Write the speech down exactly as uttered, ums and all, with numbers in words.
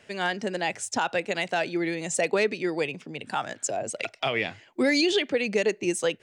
Moving on to the next topic, and I thought you were doing a segue, but you were waiting for me to comment, so I was like, oh yeah. We're usually pretty good at these like